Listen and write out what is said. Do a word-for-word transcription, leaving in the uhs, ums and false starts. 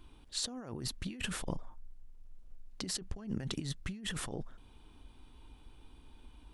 Sorrow is beautiful. Disappointment is beautiful.